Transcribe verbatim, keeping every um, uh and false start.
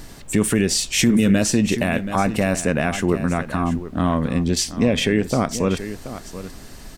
feel free to shoot me a message at podcast at asher whitmer dot com um, and just, yeah, share your thoughts. Let us